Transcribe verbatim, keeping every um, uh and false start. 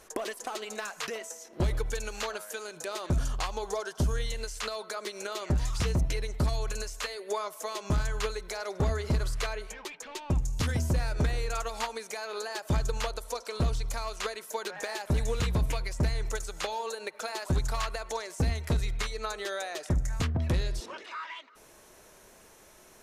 but it's probably not this. Wake up in the morning feeling dumb. I'ma roll a tree in the snow, got me numb. Shit's getting cold in the state where I'm from. I ain't really gotta worry, hit up Scotty. Tree sap made, all the homies gotta laugh. Hide the motherfucking lotion, Kyle's ready for the bath. He will leave a fucking stain, principal in the class. We call that boy insane cause he's beating on your ass, bitch.